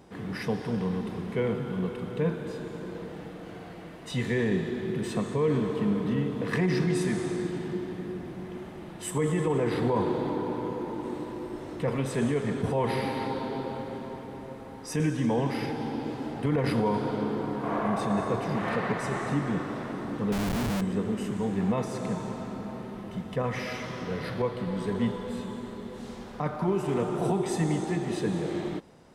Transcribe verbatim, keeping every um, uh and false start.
que nous chantons dans notre cœur, dans notre tête, tiré de saint Paul qui nous dit « Réjouissez-vous, soyez dans la joie, car le Seigneur est proche. » C'est le dimanche de la joie, même si ce n'est pas toujours très perceptible. Dans la Bible, nous avons souvent des masques qui cachent la joie qui nous habite à cause de la proximité du Seigneur.